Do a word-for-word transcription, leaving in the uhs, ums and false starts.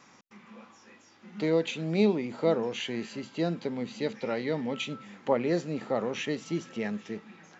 ты очень милый и хороший ассистенты мы все втроем очень полезные и хорошие ассистенты